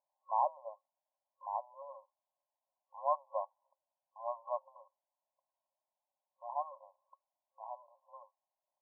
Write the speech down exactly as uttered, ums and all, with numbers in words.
معلم معلمين موظف موظفين مهندس مهندسين